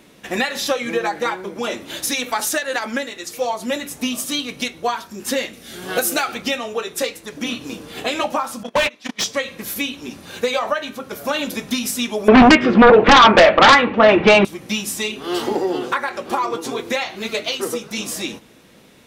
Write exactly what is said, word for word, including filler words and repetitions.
And that'll show you that I got the win. See, if I said it, I meant it. As far as minutes, D C could get Washington. Let's not begin on what it takes to beat me. Ain't no possible way that you can straight defeat me. They already put the flames to D C, but when we mix is Mortal Kombat, but I ain't playing games with D C. I got the power to adapt, nigga, A C D C.